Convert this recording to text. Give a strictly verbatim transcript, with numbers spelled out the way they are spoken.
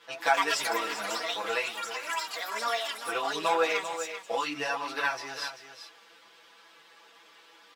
y calles y gobernador por ley. Pero uno ve, hoy le damos gracias